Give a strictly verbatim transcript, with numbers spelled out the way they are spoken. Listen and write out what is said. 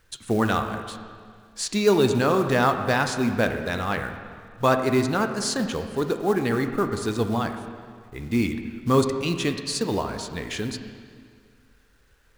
For knives. Steel is no doubt vastly better than iron, but it is not essential for the ordinary purposes of life. Indeed, most ancient civilized nations